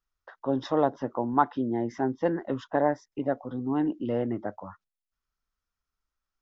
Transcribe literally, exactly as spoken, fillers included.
Kontsolatzeko makina izan zen euskaraz irakurri nuen lehenetakoa.